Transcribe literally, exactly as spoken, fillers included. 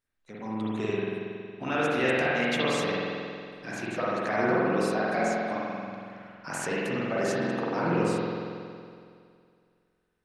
Te cuento que una vez que ya están hechos, eh, así con el caldo, los sacas con aceite, me parece, de comandos.